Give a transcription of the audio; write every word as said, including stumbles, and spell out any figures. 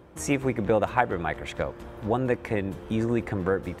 See if we could build a hybrid microscope, one that can easily convert between